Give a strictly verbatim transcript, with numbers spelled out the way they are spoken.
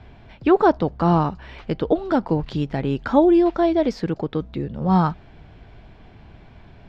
ヨガとか、えっと、音楽を聴いたり香りを嗅いだりすることっていうのは